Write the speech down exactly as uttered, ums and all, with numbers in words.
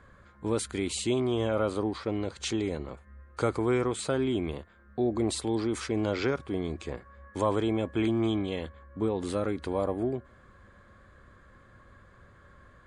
воскресение разрушенных членов, как в Иерусалиме огонь, служивший на жертвеннике, во время пленения был зарыт во рву,